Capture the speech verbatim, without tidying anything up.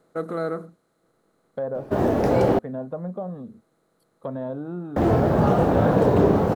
Claro, claro. Pero sí, al final también con, con él.